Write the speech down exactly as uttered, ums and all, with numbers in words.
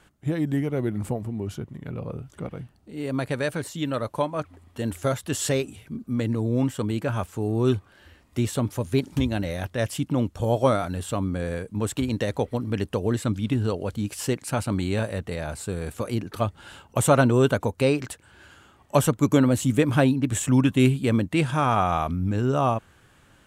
Her i ligger der vel en form for modsætning allerede, gør der ikke? Ja, man kan i hvert fald sige, at når der kommer den første sag med nogen, som ikke har fået det, som forventningerne er. Der er tit nogle pårørende, som øh, måske endda går rundt med lidt dårlig samvittighed over, at de ikke selv tager sig mere af deres øh, forældre. Og så er der noget, der går galt. Og så begynder man at sige, hvem har egentlig besluttet det? Jamen, det har medarbejder.